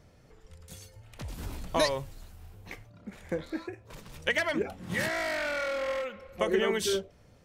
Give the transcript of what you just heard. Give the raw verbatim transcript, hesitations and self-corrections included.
Uh-oh. Nee. Ik heb hem! Ja. Yeah! Fucking jongens.